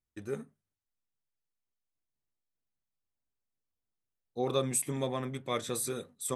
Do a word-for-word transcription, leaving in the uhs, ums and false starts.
idi. Orada Müslüm Baba'nın bir parçası